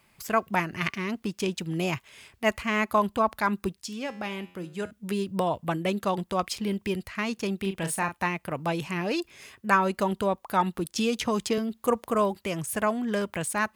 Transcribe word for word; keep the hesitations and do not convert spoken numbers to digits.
ស្រុកបានអះអាងពីជ័យជំនះដែលថាកងទ័ពកម្ពុជាបានប្រយុទ្ធវាយបកបណ្ដេញកងទ័ពឈ្លានពានថៃចេញពីប្រាសាទតាក្របីហើយដោយកងទ័ពកម្ពុជាឈរជើងគ្រប់គ្រងទាំងស្រុងលើប្រាសាទ